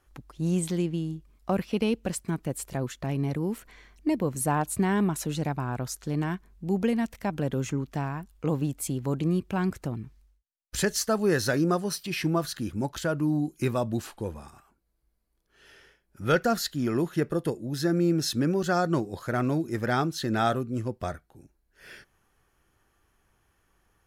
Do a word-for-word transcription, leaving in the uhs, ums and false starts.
puk jízlivý, orchidej prstnatec Trausteinerův nebo vzácná masožravá rostlina bublinatka bledožlutá, lovící vodní plankton. Představuje zajímavosti šumavských mokřadů Iva Bufková. Vltavský luh je proto územím s mimořádnou ochranou i v rámci národního parku.